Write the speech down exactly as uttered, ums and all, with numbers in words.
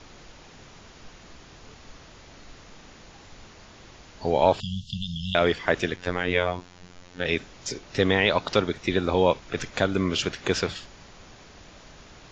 هو اه قوي في حياتي الاجتماعية. بقيت اجتماعي اكتر بكتير، اللي هو بتتكلم مش بتتكسف.